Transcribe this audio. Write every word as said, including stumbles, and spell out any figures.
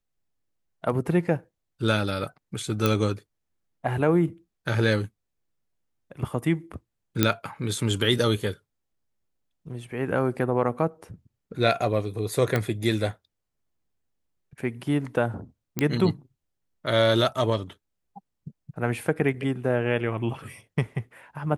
ابو تريكة. لا لا لا، مش للدرجة دي. اهلاوي. اهلاوي. الخطيب. لا، مش مش بعيد قوي كده. مش بعيد قوي كده، بركات. لا برضه، بس هو كان في الجيل ده. في الجيل ده. جده. مم. آه لا برضه. انا مش فاكر الجيل ده يا غالي والله. احمد